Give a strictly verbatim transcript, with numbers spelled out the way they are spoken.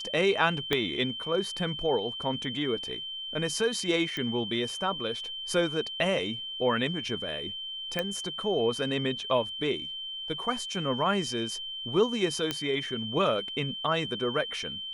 A and B in close temporal contiguity. An association will be established so that A, or an image of A, tends to cause an image of B. The question arises, will the association work in either direction?